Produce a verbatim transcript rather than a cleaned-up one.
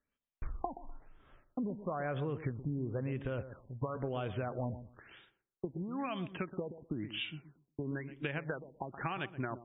I'm just sorry, I was a little confused. I needed to verbalize that one. If you um took that speech, and they, they have that iconic now